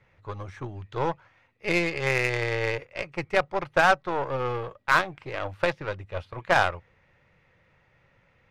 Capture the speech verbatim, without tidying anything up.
conosciuto e, e che ti ha portato eh, anche a un festival di Castrocaro.